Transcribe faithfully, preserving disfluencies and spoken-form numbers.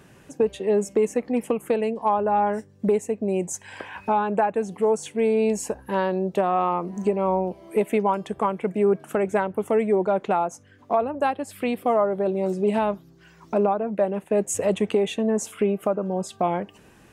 which is basically fulfilling all our basic needs, uh, and that is groceries, and uh, you know, if we want to contribute, for example, for a yoga class, all of that is free for Aurovilians. We have a lot of benefits. Education is free for the most part.